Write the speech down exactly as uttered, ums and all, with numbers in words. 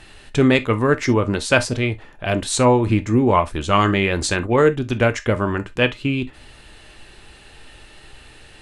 to make a virtue of necessity, and so he drew off his army and sent word to the Dutch government that he